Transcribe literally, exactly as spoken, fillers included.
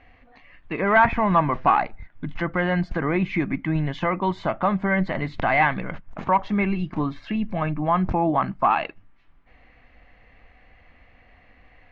The irrational number pi, which represents the ratio between a circle's circumference and its diameter, approximately equals three point one four one five.